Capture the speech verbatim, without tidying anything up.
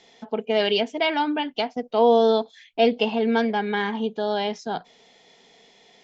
porque debería ser el hombre el que hace todo, el que es el mandamás y todo eso.